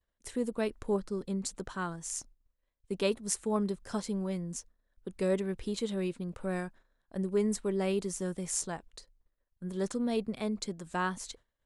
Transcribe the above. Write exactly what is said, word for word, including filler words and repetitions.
through the great portal into the palace. The gate was formed of cutting winds, but Gerda repeated her evening prayer, and the winds were laid as though they slept. When the little maiden entered the vast,